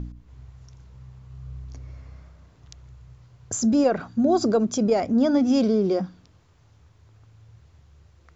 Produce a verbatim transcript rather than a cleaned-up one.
сбер мозгом тебя не наделили